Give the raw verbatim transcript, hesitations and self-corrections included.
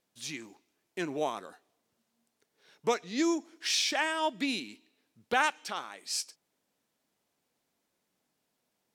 you in water. But you shall be baptized